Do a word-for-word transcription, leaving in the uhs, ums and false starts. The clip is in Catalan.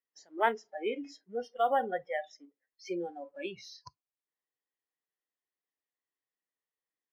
Semblants perills no es troba en l'exèrcit, sinó en el país.